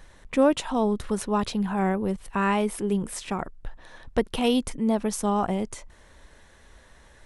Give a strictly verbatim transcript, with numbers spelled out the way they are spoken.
George Holt was watching her with eyes lynx sharp, but Kate never saw it.